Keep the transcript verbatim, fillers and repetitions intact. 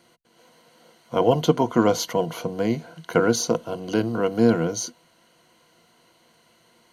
I want to book a restaurant for me, Carissa and Lynn Ramirez.